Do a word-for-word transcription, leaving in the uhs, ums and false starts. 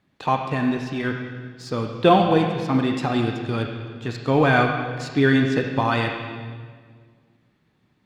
top ten this year. So don't wait for somebody to tell you it's good. Just go out, experience it, buy it.